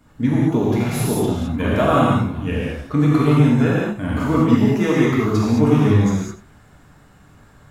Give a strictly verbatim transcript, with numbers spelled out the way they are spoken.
미국도 어떻게 할 수가 없잖아요. 네, 따라하는. 예. 근데 그러는데 네. 그걸 미국 기업이 그 정보를 이용해서